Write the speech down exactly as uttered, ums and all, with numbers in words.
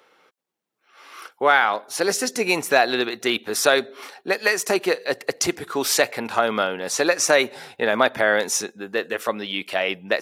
Wow. So let's just dig into that a little bit deeper. So let, let's take a, a, a typical second homeowner. So let's say, you know, my parents, they're from the U K. Let's